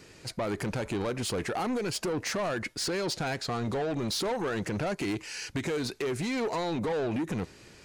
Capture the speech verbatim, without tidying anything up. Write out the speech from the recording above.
by the Kentucky legislature. I'm going to still charge sales tax on gold and silver in Kentucky, because if you own gold, you can